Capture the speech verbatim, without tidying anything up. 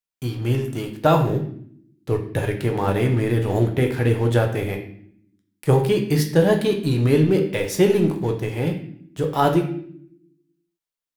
email देखता हूँ तो डर के मारे मेरे रोंगटे खड़े हो जाते हैं, क्योंकि इस तरह के ईमेल में ऐसे लिंक होते हैं जो आदि